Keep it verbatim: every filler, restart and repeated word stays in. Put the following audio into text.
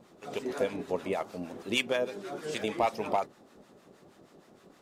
că putem vorbi acum liber și din patru în patru.